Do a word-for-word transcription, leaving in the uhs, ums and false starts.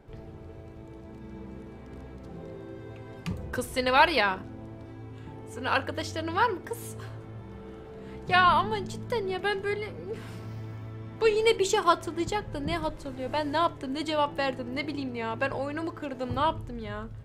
Kız seni var ya. Senin arkadaşların var mı kız? Ya ama cidden ya ben böyle... Bu yine bir şey hatırlayacak da ne hatırlıyor? Ben ne yaptım? Ne cevap verdim? Ne bileyim ya. Ben oyunumu kırdım. Ne yaptım ya?